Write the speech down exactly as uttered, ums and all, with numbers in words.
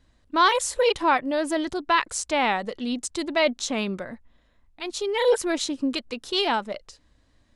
My sweetheart knows a little back stair that leads to the bedchamber, and she knows where she can get the key of it.